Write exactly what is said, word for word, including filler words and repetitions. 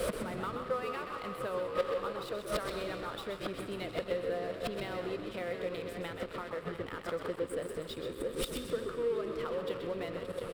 with my mom growing up, and so on the show Stargate, I'm not sure if you've seen it, but there's a female lead character named Samantha Carter who's an astrophysicist, and she was this super cool, intelligent woman